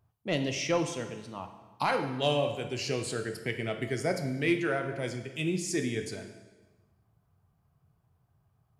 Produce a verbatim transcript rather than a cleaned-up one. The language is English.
Man, the show circuit is not. I love that the show circuit's picking up because that's major advertising to any city it's in.